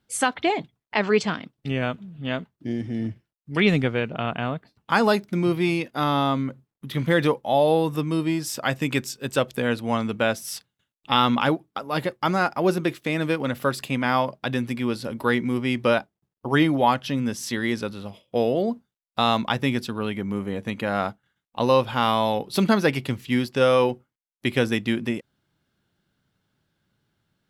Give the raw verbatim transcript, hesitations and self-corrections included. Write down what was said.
sucked in every time. Yeah, yeah. Mm-hmm. What do you think of it, uh, Alex? I liked the movie. Um, compared to all the movies, I think it's it's up there as one of the best. Um, I like. I'm not. I wasn't a big fan of it when it first came out. I didn't think it was a great movie, but rewatching the series as a whole, um, I think it's a really good movie. I think. Uh, I love how sometimes I get confused though because they do they.